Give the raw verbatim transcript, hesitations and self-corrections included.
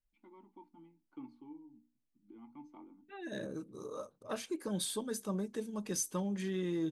Acho que agora o povo também cansou, deu uma cansada, né? É, acho que cansou, mas também teve uma questão de